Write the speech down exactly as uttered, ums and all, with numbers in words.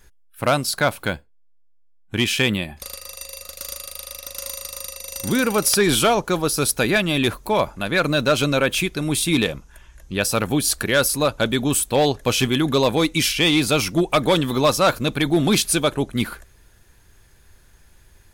Франц Кафка. Решение. Вырваться из жалкого состояния легко, наверное, даже нарочитым усилием. Я сорвусь с кресла, обегу стол, пошевелю головой и шеей, зажгу огонь в глазах, напрягу мышцы вокруг них.